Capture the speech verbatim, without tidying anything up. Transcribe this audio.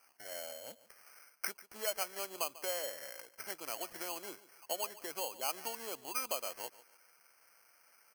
네. 급기야 작년 이맘때 퇴근하고 집에 오니 어머니께서 양동이에 물을 받아서